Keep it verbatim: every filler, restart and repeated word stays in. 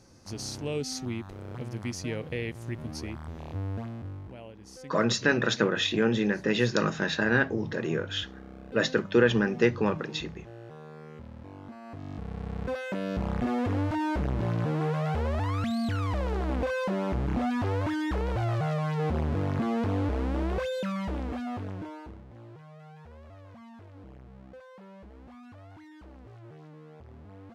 a slow sweep of the V C O A frequency. Consten restauracions i neteges de la façana ulteriors. L'estructura es manté com al principi.